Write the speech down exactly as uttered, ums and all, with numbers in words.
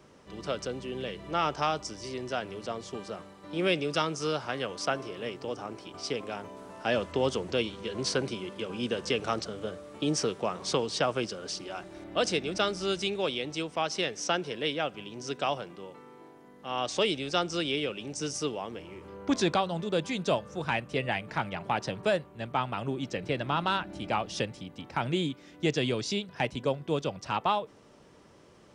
独特真菌类，那它只寄生在牛樟树上，因为牛樟芝含有三铁类、多糖体、腺苷，还有多种对人身体有益的健康成分，因此广受消费者的喜爱。而且牛樟芝经过研究发现，三铁类要比灵芝高很多，啊、呃，所以牛樟芝也有灵芝之王美誉。不止高浓度的菌种富含天然抗氧化成分，能帮忙碌一整天的妈妈提高身体抵抗力。业者有心，还提供多种茶包。